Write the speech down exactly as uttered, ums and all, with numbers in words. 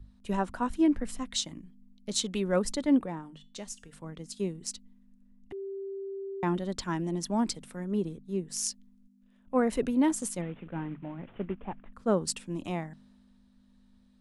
To have coffee in perfection, it should be roasted and ground just before it is used, ground at a time than is wanted for immediate use. Or if it be necessary to grind more, it should be kept closed from the air.